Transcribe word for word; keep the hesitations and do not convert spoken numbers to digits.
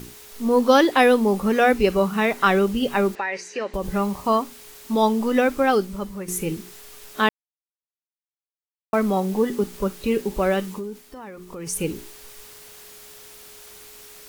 মোগল আৰু মোঘলৰ ব্যৱহাৰ আৰবী আৰু পাৰ্চী অপভ্ৰংশ মংগোলৰ পৰা উদ্ভৱ হৈছিল আৰু মংগোল উৎপত্তিৰ ওপৰত গুৰুত্ব আৰোপ কৰিছিল।